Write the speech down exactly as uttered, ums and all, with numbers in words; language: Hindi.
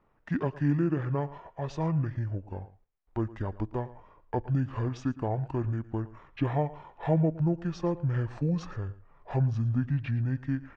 कि अकेले रहना आसान नहीं होगा, पर क्या पता अपने घर से काम करने पर, जहां हम अपनों के साथ महफूज हैं, हम जिंदगी जीने के